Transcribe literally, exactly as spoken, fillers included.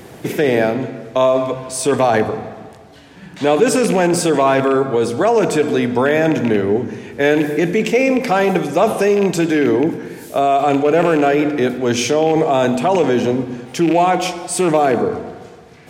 fan of Survivor. Now, this is when Survivor was relatively brand new, and it became kind of the thing to do uh, on whatever night it was shown on television to watch Survivor.